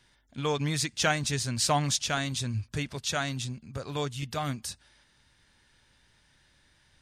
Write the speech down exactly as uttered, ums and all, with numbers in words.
And Lord, music changes and songs change and people change, and, but Lord, you don't.